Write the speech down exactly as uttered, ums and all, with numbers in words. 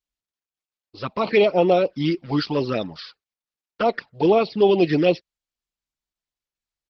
За пахаря она и вышла замуж. Так была основана династия